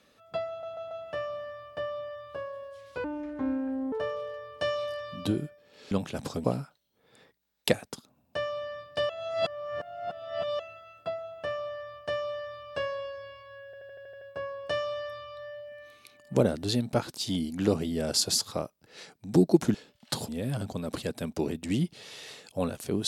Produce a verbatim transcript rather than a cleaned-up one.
deux, donc la première, quatre. Voilà, deuxième partie, Gloria, ça sera beaucoup plus première, hein, qu'on a pris à tempo réduit. On l'a fait aussi.